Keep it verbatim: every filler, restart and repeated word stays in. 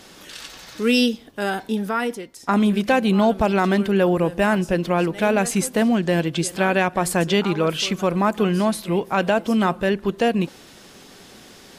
Am invitat din nou Parlamentul European pentru a lucra la sistemul de înregistrare a pasagerilor și formatul nostru a dat un apel puternic